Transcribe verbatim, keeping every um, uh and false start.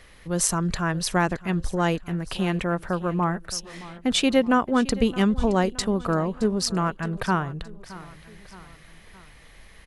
was sometimes rather impolite in the candor of her remarks, and she did not want to be impolite to a girl who was not unkind.